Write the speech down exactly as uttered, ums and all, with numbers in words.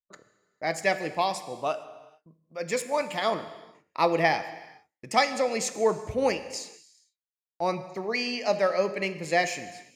That's definitely possible, but, but just one counter I would have. The Titans only scored points on three of their opening possessions.